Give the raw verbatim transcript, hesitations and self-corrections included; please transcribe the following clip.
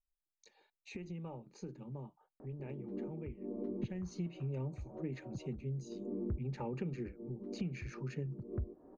薛继茂，字德茂，云南永昌卫人，山西平阳府芮城县军籍，明朝政治人物、进士出身。